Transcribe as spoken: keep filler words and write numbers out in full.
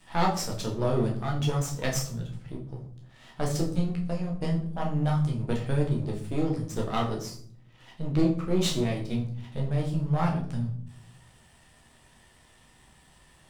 have such a low and unjust estimate of people as to think they are bent on nothing but hurting the feelings of others, and depreciating and making light of them.